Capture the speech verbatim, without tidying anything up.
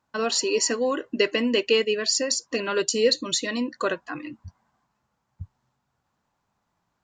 l'ordinador sigui segur depèn de que diverses tecnologies funcionin correctament.